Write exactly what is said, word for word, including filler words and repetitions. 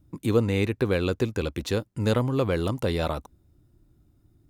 ഇവ നേരിട്ട് വെള്ളത്തിൽ തിളപ്പിച്ച് നിറമുള്ള വെള്ളം തയ്യാറാക്കും.